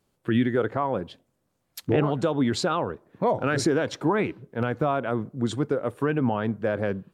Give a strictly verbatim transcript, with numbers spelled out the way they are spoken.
for you to go to college. What? And we'll double your salary. Oh, and I said, that's great. And I thought, I was with a, a friend of mine that had